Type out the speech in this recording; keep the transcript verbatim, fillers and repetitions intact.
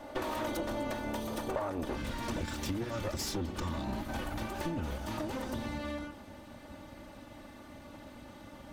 وعندك اختيار السلطان هنا.